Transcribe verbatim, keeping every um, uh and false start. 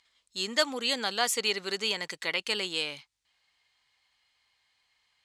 இந்த முறையும் நல்லாசிரியர் விருது எனக்கு கிடைக்கலையே.